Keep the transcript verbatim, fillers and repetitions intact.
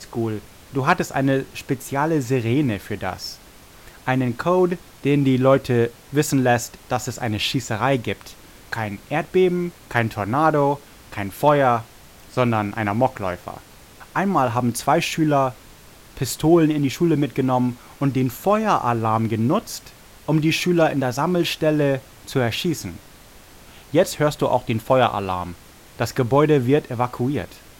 School. Du hattest eine spezielle Sirene für das. Einen Code, den die Leute wissen lässt, dass es eine Schießerei gibt. Kein Erdbeben, kein Tornado, kein Feuer, sondern ein Amokläufer. Einmal haben zwei Schüler Pistolen in die Schule mitgenommen und den Feueralarm genutzt, um die Schüler in der Sammelstelle zu erschießen. Jetzt hörst du auch den Feueralarm. Das Gebäude wird evakuiert.